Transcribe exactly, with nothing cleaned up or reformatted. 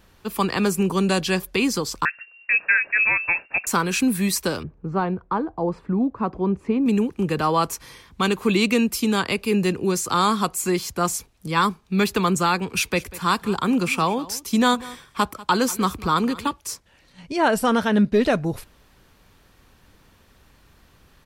von Amazon-Gründer Jeff Bezos texanischen Wüste. Sein Allausflug hat rund zehn Minuten gedauert. Meine Kollegin Tina Eck in den U S A hat sich das, ja, möchte man sagen, Spektakel angeschaut. Tina, hat alles nach Plan geklappt? Ja, es sah nach einem Bilderbuch